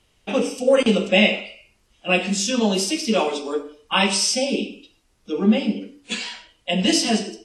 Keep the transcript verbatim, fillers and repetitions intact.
I put forty in the bank, and I consume only sixty dollars worth, I've saved the remainder. And this has